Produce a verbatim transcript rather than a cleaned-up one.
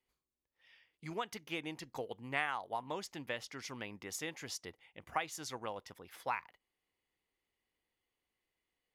You want to get into gold now while most investors remain disinterested and prices are relatively flat.